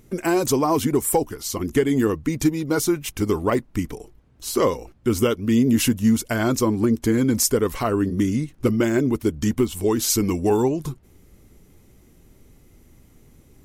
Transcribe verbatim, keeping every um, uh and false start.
Ads allows you to focus on getting your B two B message to the right people. So, does that mean you should use ads on LinkedIn instead of hiring me, the man with the deepest voice in the world?